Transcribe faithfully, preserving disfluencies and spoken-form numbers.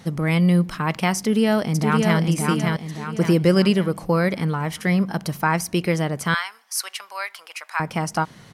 The brand new podcast studio in studio downtown D C downtown, downtown, with the ability downtown. to record and live stream up to five speakers at a time. Switching Board can get your podcast off.